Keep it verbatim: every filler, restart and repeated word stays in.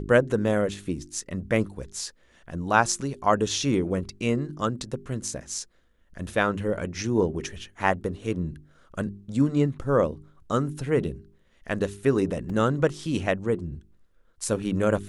spread the marriage feasts and banquets. And lastly, Ardashir went in unto the princess, and found her a jewel which had been hidden, an union pearl unthridden, and a filly that none but he had ridden. So he notified